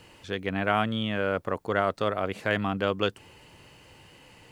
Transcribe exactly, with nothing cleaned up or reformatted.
že generální prokurátor Avichaj Mandelblit